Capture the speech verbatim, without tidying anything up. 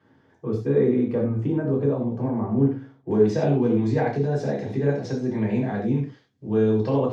أست- كان في ندوه كده او مؤتمر معمول، وسالوا المذيعه كده سأل- كان في ثلاث اساتذه جامعيين قاعدين و- وطلبه